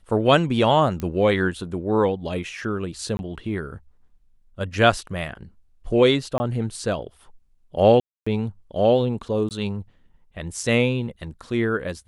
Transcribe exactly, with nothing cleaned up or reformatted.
For one beyond the warriors of the world lies surely symboled here, a just man, poised on himself, all living, all enclosing, and sane and clear as